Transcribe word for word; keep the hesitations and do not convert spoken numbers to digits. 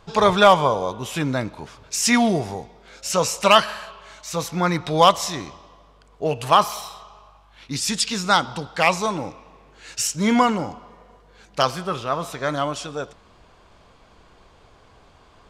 Управлявала, господин Ненков, силово, с страх, с манипулации от Вас. И всички знаят, доказано, снимано, тази държава сега нямаше да е.